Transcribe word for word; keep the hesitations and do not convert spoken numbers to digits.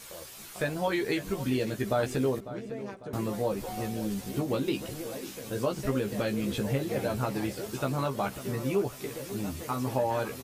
Sen har ju är problemet i Barcelona, han har varit genuint dålig. Det var inte problemet i Bayern München heller, han hade vissa, utan han har varit medioker. Han har